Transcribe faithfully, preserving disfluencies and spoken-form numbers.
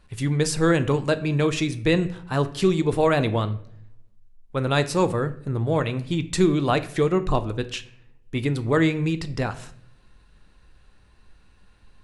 If you miss her and don't let me know she's been, I'll kill you before anyone." When the night's over, in the morning, he too, like Fyodor Pavlovitch, begins worrying me to death.